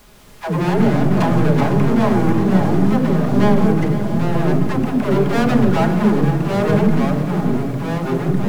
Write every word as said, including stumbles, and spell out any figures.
அதனால அவங்களோட வாழ்க்கையில அவங்க கிடைக்காத அந்த காட்சி